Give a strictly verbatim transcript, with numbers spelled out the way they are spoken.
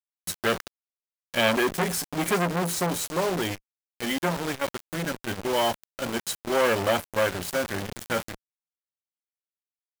script, and it takes, because it moves so slowly, and you don't really have the freedom to go off and explore left, right, or center. You just have to